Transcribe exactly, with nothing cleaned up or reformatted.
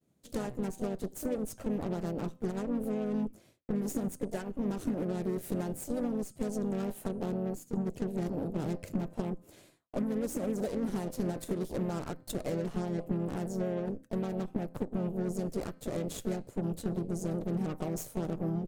starten, dass Leute zu uns kommen, aber dann auch bleiben wollen. Wir müssen uns Gedanken machen über die Finanzierung des Personalverbandes. Die Mittel werden überall knapper. Und wir müssen unsere Inhalte natürlich immer aktuell halten. Also immer noch mal gucken, wo sind die aktuellen Schwerpunkte, die besonderen Herausforderungen.